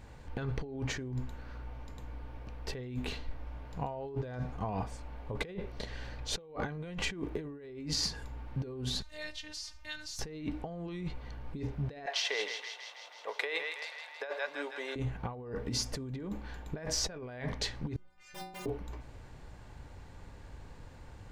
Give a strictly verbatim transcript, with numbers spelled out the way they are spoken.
and pull to take all that off. Okay, so I'm going to erase those edges and stay only with that shape. Okay, that, that will be our studio. Let's select with